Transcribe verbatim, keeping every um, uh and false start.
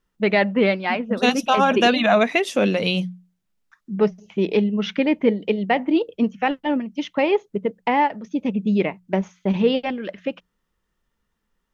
بجد يعني عايزه عشان اقول لك السهر قد ده ايه. بيبقى وحش ولا ايه؟ بصي المشكله ال- البدري، انت فعلا لو ما نمتيش كويس بتبقى بصي تجديره، بس هي الفكره